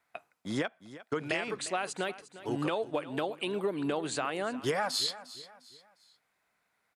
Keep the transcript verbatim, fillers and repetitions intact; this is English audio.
Yep. Yep. Good Mavericks game. last night. Luka. No, what? No Ingram, no Zion. Yes. yes.